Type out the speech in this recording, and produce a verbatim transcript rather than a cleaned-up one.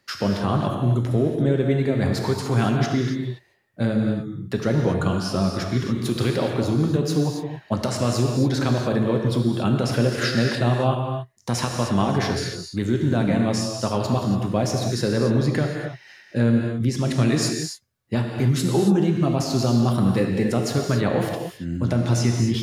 spontan, auch ungeprobt, mehr oder weniger. Wir haben es kurz vorher angespielt. Ähm, der Dragonborn Counts da gespielt und zu dritt auch gesungen dazu. Und das war so gut, es kam auch bei den Leuten so gut an, dass relativ schnell klar war, das hat was Magisches. Wir würden da gern was daraus machen. Du weißt es, du bist ja selber Musiker, ähm, wie es manchmal ist. Ja, wir müssen unbedingt mal was zusammen machen. Den, den Satz hört man ja oft und dann passiert nichts.